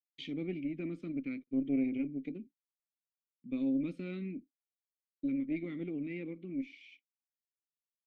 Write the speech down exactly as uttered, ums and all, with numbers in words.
الشباب الجديدة مثلا بتاعت برضه الراب وكده، بقوا مثلا لما بييجوا يعملوا أغنية برضه مش